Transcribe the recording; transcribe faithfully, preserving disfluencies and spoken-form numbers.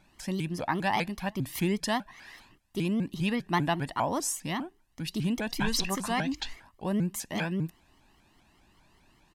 sein Leben so angeeignet hat, den Filter, den hebelt man damit aus, ja, durch die Hintertür Absolut sozusagen. Korrekt. Und ähm,